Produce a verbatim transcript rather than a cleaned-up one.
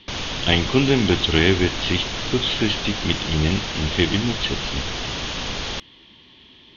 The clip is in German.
Ein Kundenbetreuer wird sich kurzfristig mit Ihnen in Verbindung setzen.